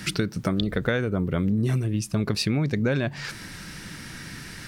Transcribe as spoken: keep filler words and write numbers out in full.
что это там не какая-то там прям ненависть там ко всему и так далее.